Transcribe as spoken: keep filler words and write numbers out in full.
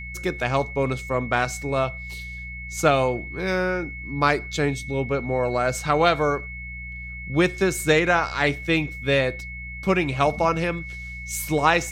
get the health bonus from Bastila. So, eh, might change a little bit more or less. However, with this Zeta, I think that putting health on him, Slice